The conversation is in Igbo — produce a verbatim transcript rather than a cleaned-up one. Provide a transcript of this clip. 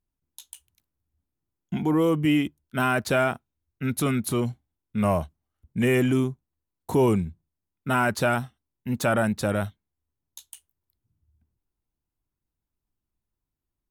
Mkpụrụ obi na-acha ntụ ntụ nọ n'elu cone na-acha nchara nchara.